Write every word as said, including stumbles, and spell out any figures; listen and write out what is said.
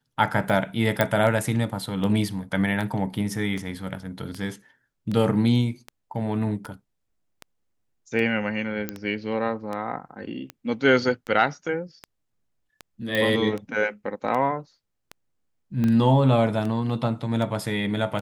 a Qatar. Y de Qatar a Brasil me pasó lo mismo. También eran como quince dieciséis horas. Entonces dormí como nunca. Sí, me imagino dieciséis horas ah, ahí. ¿No te desesperaste cuando Eh, te despertabas? no, la verdad, no, no tanto me la pasé, me la pasé